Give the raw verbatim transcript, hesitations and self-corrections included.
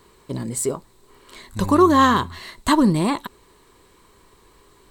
なんですよ。ところが多分ね